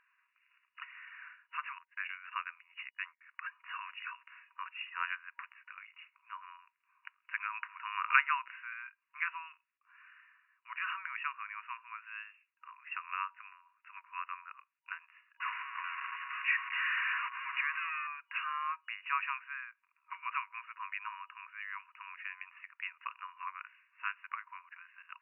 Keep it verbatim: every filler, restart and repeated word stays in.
它炒菜就是它的米血跟鱼板超级好吃，然后其他就是不值得一提，然后整个很普通啊。啊要吃，应该说，我觉得它没有像和牛串或者是呃香辣这么这么夸张的难吃。我觉得它比较像是，如果在我公司旁边，然后同事约我中午去那边吃一个便饭，然后花个三四百块，我觉得是